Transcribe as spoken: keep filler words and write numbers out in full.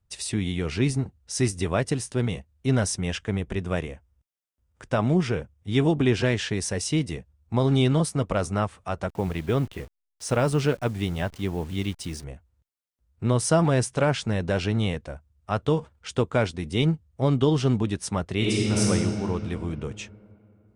всю ее жизнь с издевательствами и насмешками при дворе. К тому же, его ближайшие соседи, молниеносно прознав о таком ребенке, сразу же обвинят его в еретизме. Но самое страшное даже не это, а то, что каждый день он должен будет смотреть на свою уродливую дочь.